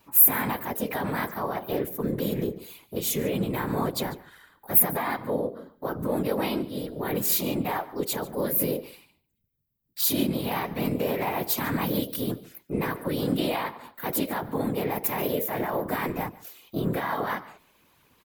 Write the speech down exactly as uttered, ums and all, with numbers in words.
sana katika mwaka wa elfu mbili ishirini na moja kwa sababu wabunge wengi walishinda uchaguzi chini ya bendera ya chama hiki na kuingia katika bunge la taifa la Uganda, ingawa